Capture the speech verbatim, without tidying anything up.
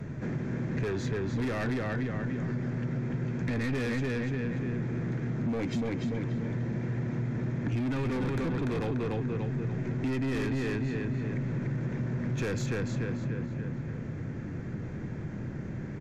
Because we are, we are, we are, we are. And it is, it is, it is. Moist, moist, moist. You know, little, little, little, little, little, little. It is, it is, it is. Just, just, just, just, just.